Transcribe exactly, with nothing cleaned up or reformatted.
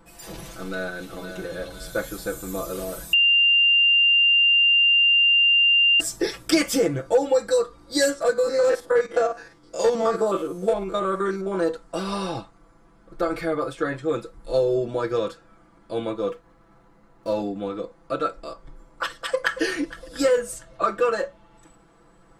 And then I'm gonna get a special set for Mutterlight. Get in! Oh my god! Yes, I got the icebreaker! Oh my god, one gun I really wanted. Ah! Oh, I don't care about the strange coins. Oh my god. Oh my god. Oh my god. I don't... Uh, yes! I got it!